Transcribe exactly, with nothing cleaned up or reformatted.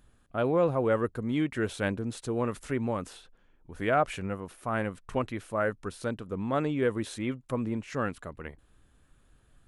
I will, however, commute your sentence to one of three months, with the option of a fine of twenty-five percent of the money you have received from the insurance company.